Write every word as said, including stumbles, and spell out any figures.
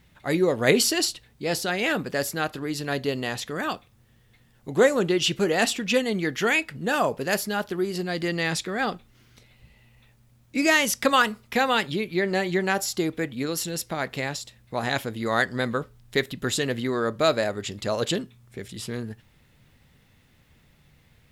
Are you a racist? Yes, I am, but that's not the reason I didn't ask her out. Well, great one. Did she put estrogen in your drink? No, but that's not the reason I didn't ask her out. You guys, come on, come on. You, you're not, you're not stupid. You listen to this podcast. Well, half of you aren't. Remember, fifty percent of you are above average intelligent. fifty percent.